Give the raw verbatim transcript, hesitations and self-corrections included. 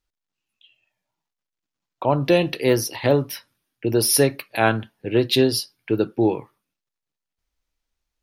Content is health to the sick and riches to the poor.